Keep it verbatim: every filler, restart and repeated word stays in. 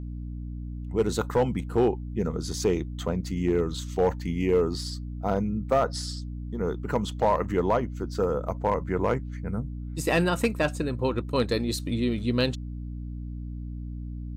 Whereas a Crombie coat, you know, as I say, twenty years, forty years, and that's, you know, it becomes part of your life. It's a, a part of your life, you know. And I think that's an important point. And you you, you mentioned